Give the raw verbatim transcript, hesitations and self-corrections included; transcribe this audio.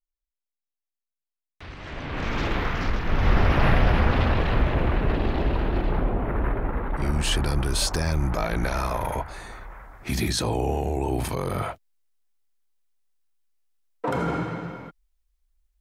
You should understand by now, it is all over.